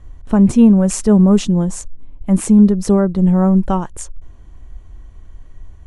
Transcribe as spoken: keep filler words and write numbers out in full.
Fantine was still motionless, and seemed absorbed in her own thoughts.